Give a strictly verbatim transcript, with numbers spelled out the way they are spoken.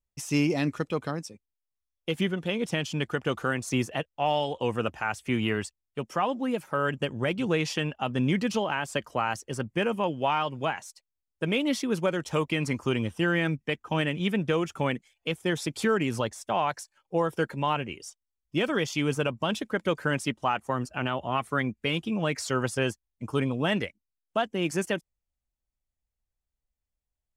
C and cryptocurrency. If you've been paying attention to cryptocurrencies at all over the past few years, you'll probably have heard that regulation of the new digital asset class is a bit of a wild west. The main issue is whether tokens, including Ethereum, Bitcoin, and even Dogecoin, if they're securities like stocks or if they're commodities. The other issue is that a bunch of cryptocurrency platforms are now offering banking-like services, including lending, but they exist outside